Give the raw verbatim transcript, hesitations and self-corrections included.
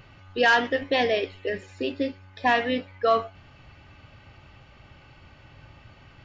Beyond the village is Seaton Carew Golf.